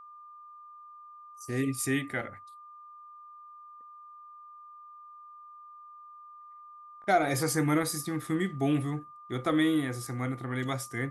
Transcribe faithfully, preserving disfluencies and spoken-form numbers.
Sei, sei, cara. Cara, essa semana eu assisti um filme bom, viu? Eu também, essa semana, eu trabalhei bastante.